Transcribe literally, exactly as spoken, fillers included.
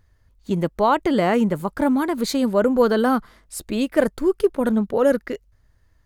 இந்த பாட்டுல இந்த வக்ரமான விஷயம் வரும்போதெல்லாம் ஸ்பீக்கர தூக்கி போடணும் போல இருக்கு.